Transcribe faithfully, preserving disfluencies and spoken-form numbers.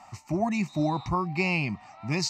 forty-four per game. This